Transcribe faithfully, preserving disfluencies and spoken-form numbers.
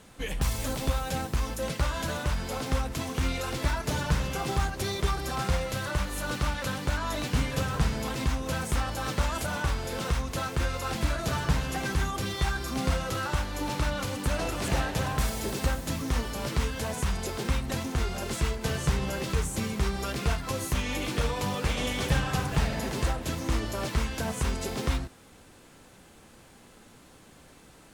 Kamu ada, aku terpana, kamu aku hilang kata, kamu buat tidur tak enak sampai naik gila. Maniku rasa tak basa, aku tak kebak-kebak, jangan kau biar aku lelah, aku mau terus gagal. Jemput jantungku, aplikasi cukup indahku, halusinasi, mari kesini, marilah kau Sinolina. Jemput jantungku, aplikasi cukup